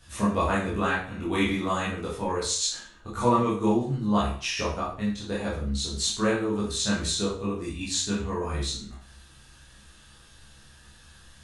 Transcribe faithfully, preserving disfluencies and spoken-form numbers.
From behind the black and wavy line of the forests, a column of golden light shot up into the heavens and spread over the semicircle of the eastern horizon.